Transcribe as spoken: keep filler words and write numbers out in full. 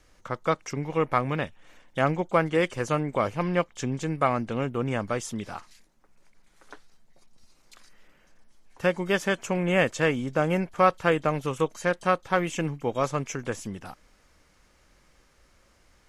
각각 중국을 방문해 양국 관계의 개선과 협력 증진 방안 등을 논의한 바 있습니다. 태국의 새 총리의 제이 당인 푸아타이당 소속 세타 타위신 후보가 선출됐습니다.